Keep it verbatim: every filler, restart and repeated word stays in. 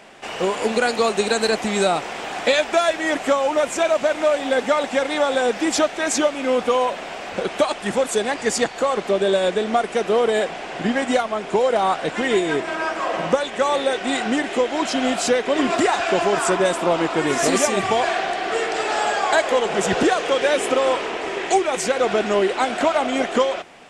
Un gran gol di grande reattività. E dai Mirko, uno a zero per noi, il gol che arriva al diciottesimo minuto. Totti forse neanche si è accorto del, del marcatore, rivediamo ancora, e qui bel gol di Mirko Vucinic con il piatto forse destro la mette dentro, sì, vediamo sì. un po', eccolo qui, sì, piatto destro, uno a zero per noi, ancora Mirko.